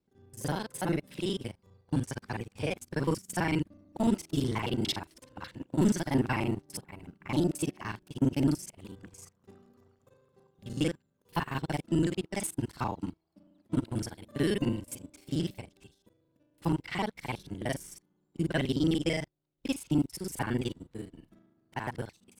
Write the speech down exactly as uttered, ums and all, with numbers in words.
Sorgsame Pflege, unser Qualitätsbewusstsein und die Leidenschaft machen unseren Wein zu einem einzigartigen Genusserlebnis. Wir verarbeiten nur die besten Trauben und unsere Böden sind vielfältig, vom kalkreichen Löss über lehmige bis hin zu sandigen Böden. Dadurch ist